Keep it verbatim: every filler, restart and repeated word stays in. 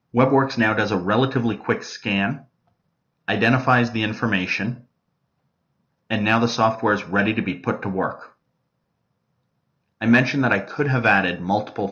WebWorks now does a relatively quick scan, identifies the information, and now the software is ready to be put to work. I mentioned that I could have added multiple